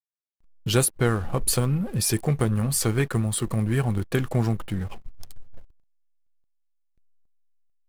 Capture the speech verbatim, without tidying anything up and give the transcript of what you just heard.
Jasper Hobson et ses compagnons savaient comment se conduire en de telles conjonctures.